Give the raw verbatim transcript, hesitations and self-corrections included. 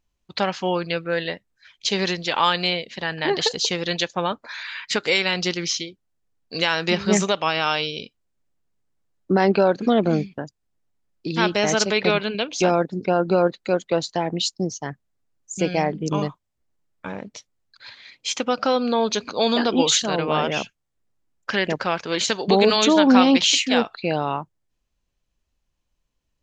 Bu tarafa oynuyor böyle. Çevirince ani frenlerde işte çevirince falan. Çok eğlenceli bir şey. Yani bir hızı da bayağı iyi. Ben gördüm arabanızı. Ha, İyi beyaz arabayı gerçekten. gördün değil mi sen? Gördüm gör, gördük gör göstermiştin sen size Hmm, geldiğimde. oh evet. İşte bakalım ne olacak. Onun Ya da borçları inşallah ya. var. Kredi Ya kartı var. İşte bu- bugün o borcu yüzden olmayan kavga kişi ettik ya. yok ya.